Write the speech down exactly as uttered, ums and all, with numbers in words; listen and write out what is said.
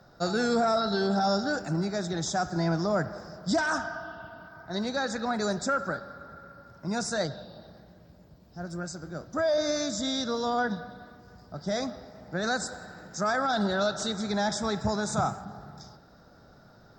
Hallelujah, hallelujah, hallelujah. And then you guys are going to shout the name of the Lord. Yah! And then you guys are going to interpret. And you'll say, how does the rest of it go? Praise ye the Lord. Okay? Ready? Let's dry run here. Let's see if you can actually pull this off.